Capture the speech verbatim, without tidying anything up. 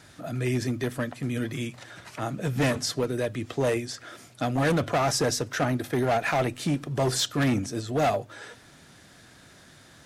amazing different community um, events, whether that be plays. Um, we're in the process of trying to figure out how to keep both screens as well.